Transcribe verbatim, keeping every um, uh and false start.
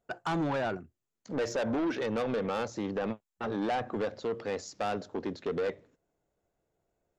à Montréal? Bien, ça bouge énormément. C'est évidemment la couverture principale du côté du Québec.